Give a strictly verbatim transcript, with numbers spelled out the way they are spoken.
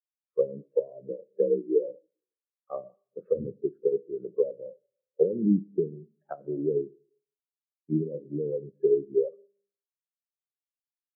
friend, father, savior, uh, the friend that sticks closer to the brother. All these things have a weight, even as Lord and Savior.